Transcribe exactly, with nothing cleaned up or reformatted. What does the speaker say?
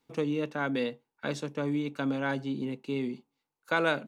to yiyata be hay so tawi kameraji ina kewi kala